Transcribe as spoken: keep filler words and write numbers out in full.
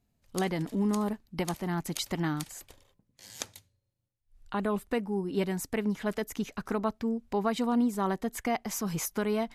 Leden únor devatenáct set čtrnáct. Adolf Pegu, jeden z prvních leteckých akrobatů, považovaný za letecké eso historie,